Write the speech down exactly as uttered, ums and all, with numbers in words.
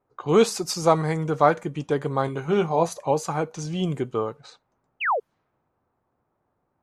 Größte zusammenhängende Waldgebiet der Gemeinde Hüllhorst außerhalb des Wiehengebirges.